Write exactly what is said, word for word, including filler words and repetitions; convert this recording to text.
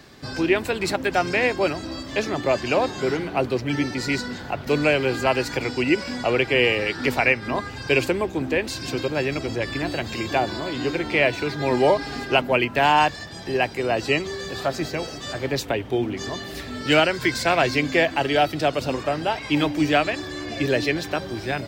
Podríem fer el dissabte també, bueno, és una prova pilot, veurem el dos mil vint-i-sis amb totes les dades que recollim, a veure què, què farem, no? Però estem molt contents, i sobretot la gent que ens deia, quina tranquil·litat, no? I jo crec que això és molt bo, la qualitat, la que la gent es faci seu aquest espai públic, no? Jo ara em fixava gent que arribava fins a la plaça Rotunda i no pujaven, i la gent està pujant.